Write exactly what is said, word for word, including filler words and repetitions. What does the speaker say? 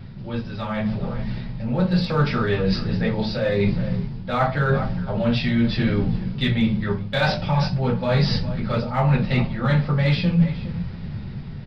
was designed for. And what the searcher is, is they will say, doctor, I want you to give me your best possible advice because I want to take your information